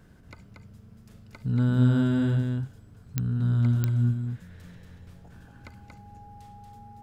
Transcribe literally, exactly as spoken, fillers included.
No. No.